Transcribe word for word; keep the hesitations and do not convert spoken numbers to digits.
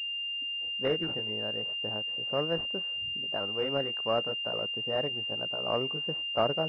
veebiseminariks tehakse salvestus, mida on võimalik vaadata alates järgmise nädala algusest targalt